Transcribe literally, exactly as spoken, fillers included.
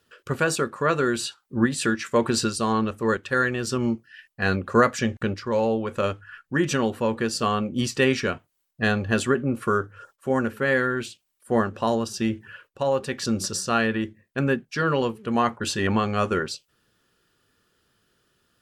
Professor Carruthers' research focuses on authoritarianism and corruption control with a regional focus on East Asia, and has written for Foreign Affairs, Foreign Policy, Politics and Society, and the Journal of Democracy, among others.